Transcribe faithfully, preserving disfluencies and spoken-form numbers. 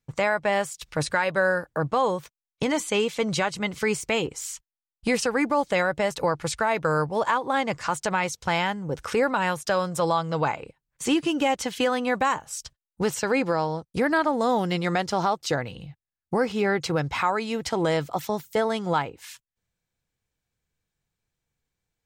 a therapist, prescriber, or both in a safe and judgment-free space. Your Cerebral therapist or prescriber will outline a customized plan with clear milestones along the way, so you can get to feeling your best. With Cerebral, you're not alone in your mental health journey. We're here to empower you to live a fulfilling life.